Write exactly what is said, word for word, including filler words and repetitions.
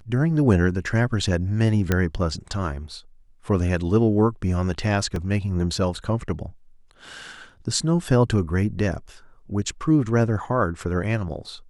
During the winter, the trappers had many very pleasant times, for they had little work beyond the task of making themselves comfortable. The snow fell to a great depth, which proved rather hard for their animals,